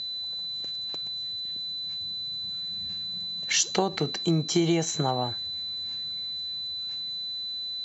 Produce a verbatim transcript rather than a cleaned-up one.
что тут интересного